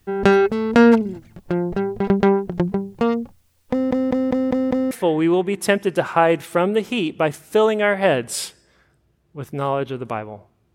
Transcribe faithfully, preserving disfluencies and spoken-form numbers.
We will be tempted to hide from the heat by filling our heads with knowledge of the Bible.